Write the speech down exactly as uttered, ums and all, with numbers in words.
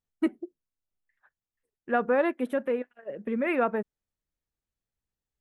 Lo peor es que yo te iba, primero iba a pensar